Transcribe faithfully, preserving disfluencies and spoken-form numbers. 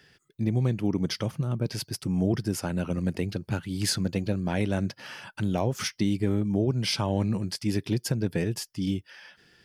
In dem Moment, wo du mit Stoffen arbeitest, bist du Modedesignerin und man denkt an Paris und man denkt an Mailand, an Laufstege, Modenschauen und diese glitzernde Welt, die